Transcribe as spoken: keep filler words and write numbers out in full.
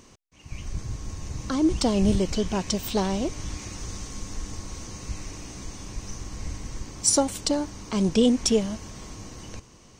I'm a tiny little butterfly, softer and daintier